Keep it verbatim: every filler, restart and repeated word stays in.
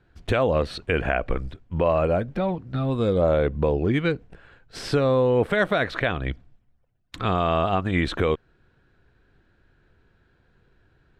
tell us it happened, but I don't know that I believe it. So Fairfax County uh, on the East Coast